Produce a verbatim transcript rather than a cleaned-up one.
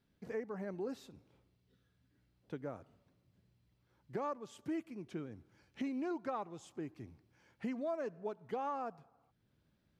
Abraham listened to God. God was speaking to him. He knew God was speaking. He wanted what God